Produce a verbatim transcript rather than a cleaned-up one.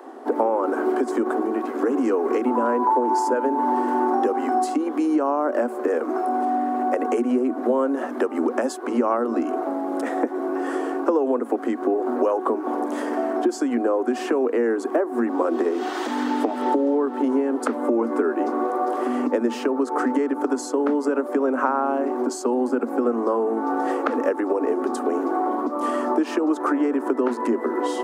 On Pittsfield Community Radio, eighty-nine point seven W T B R F M and eighty-eight point one W S B R Lee. Hello, wonderful people. Welcome. Just so you know, this show airs every Monday from four p.m. to four thirty. And this show was created for the souls that are feeling high, the souls that are feeling low, and everyone in between. This show was created for those givers,